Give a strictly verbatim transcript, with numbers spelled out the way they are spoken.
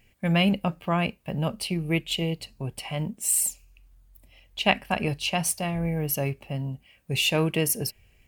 Remain upright but not too rigid or tense. Check that your chest area is open with shoulders as